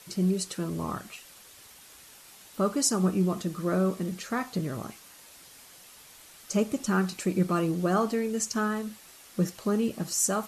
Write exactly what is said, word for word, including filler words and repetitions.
continues to enlarge. Focus on what you want to grow and attract in your life. Take the time to treat your body well during this time with plenty of self